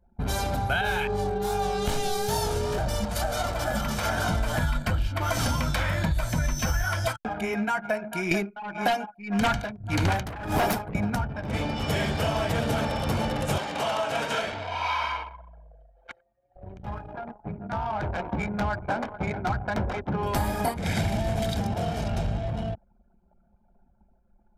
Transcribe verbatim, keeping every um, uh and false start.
Back. Naughty, naughty, naughty, man, naughty, naughty. Naughty, naughty, naughty, naughty,